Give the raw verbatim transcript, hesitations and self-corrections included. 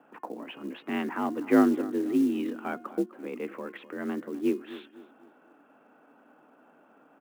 of course, understand how the germs of disease are cultivated for experimental use.